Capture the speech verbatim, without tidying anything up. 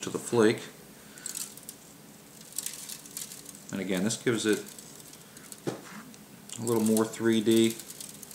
to the flake. And again, this gives it a little more three D